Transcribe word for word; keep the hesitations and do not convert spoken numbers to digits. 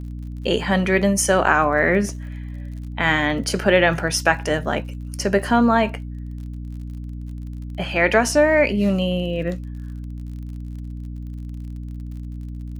eight hundred and so hours. And to put it in perspective, like to become like a hairdresser, you need